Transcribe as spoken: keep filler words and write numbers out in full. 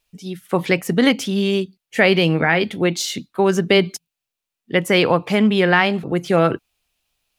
the for flexibility trading, right? Which goes a bit, let's say, or can be aligned with your